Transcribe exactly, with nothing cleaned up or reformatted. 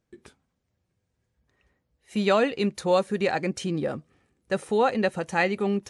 Fillol im Tor für die Argentinier. Davor in der Verteidigung